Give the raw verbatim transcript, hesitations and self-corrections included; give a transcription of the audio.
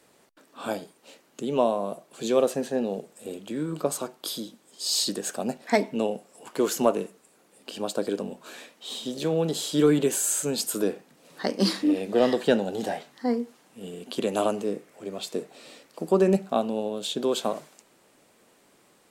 はい、で今藤原先生の、えー、龍ケ崎市ですかね、はい、の教室まで来ましたけれども、非常に広いレッスン室で、はいえー、グランドピアノがにだい、はいえー、きれい並んでおりまして、ここでねあの指導者